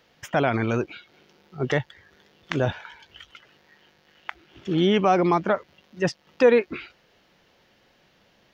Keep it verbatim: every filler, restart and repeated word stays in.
സ്ഥലമാണുള്ളത്. Okay, എന്താ ഈ ഭാഗം മാത്രം ജസ്റ്റ് ഒരു